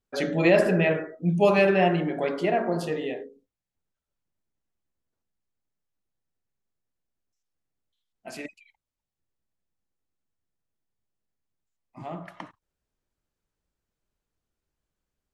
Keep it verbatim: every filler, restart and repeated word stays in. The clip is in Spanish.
Si pudieras tener un poder de anime, cualquiera, ¿cuál sería? Así de, ajá.